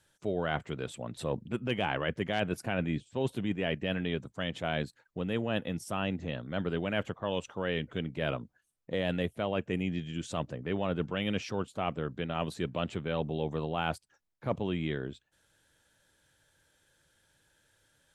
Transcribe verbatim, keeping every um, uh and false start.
for after this one. So the, the guy, right? The guy that's kind of the, supposed to be the identity of the franchise. When they went and signed him, remember, they went after Carlos Correa and couldn't get him. And they felt like they needed to do something. They wanted to bring in a shortstop. There have been obviously a bunch available over the last couple of years.